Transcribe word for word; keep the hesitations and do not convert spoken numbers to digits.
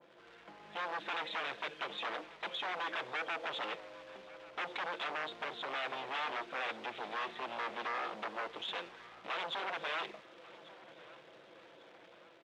Si vous sélectionnez cette option, option B kat boo ko coché, aucune annonce personnalisée ne peut être diffusée sur les vidéos de votre chaîne.